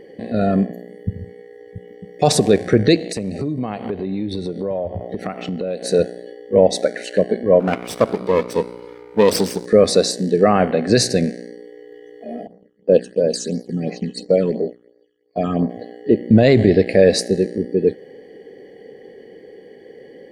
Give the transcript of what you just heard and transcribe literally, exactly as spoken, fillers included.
um, possibly predicting who might be the users of raw diffraction data, raw spectroscopic, raw microscopic data, versus the processed and derived existing uh, database information that's available. Um, it may be the case that it would be the